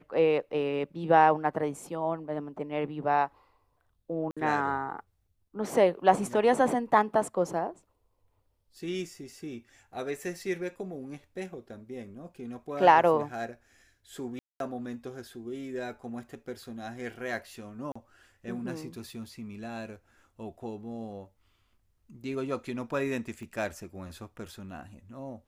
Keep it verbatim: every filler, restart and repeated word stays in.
eh, eh, viva una tradición, de mantener viva una, claro. no sé, las historias hacen tantas cosas. Sí, sí, sí. A veces sirve como un espejo también, ¿no? Que uno pueda claro. reflejar su vida, momentos de su vida, cómo este personaje reaccionó en uh-huh. una situación similar, o cómo, digo yo, que uno puede identificarse con esos personajes, ¿no?